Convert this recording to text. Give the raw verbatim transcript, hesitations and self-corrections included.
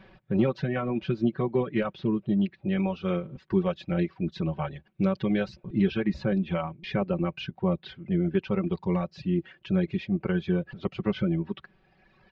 nieocenianą przez nikogo i absolutnie nikt nie może wpływać na ich funkcjonowanie. Natomiast jeżeli sędzia siada na przykład, nie wiem, wieczorem do kolacji czy na jakiejś imprezie, za przeproszeniem, wódkę